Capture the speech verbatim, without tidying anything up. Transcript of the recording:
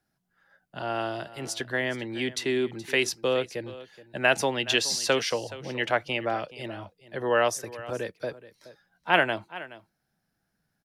uh, Instagram and YouTube and Facebook, and and that's only just social when you're talking about, you know, everywhere else they can put it. But I don't know. I don't know.